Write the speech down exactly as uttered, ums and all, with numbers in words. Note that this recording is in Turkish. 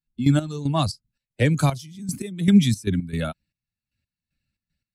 İnanılmaz. Hem karşı cinste hem, hem cinslerimde ya.